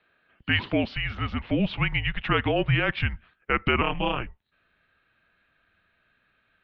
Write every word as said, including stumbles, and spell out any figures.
Baseball season is in full swing, and you can track all the action at BetOnline.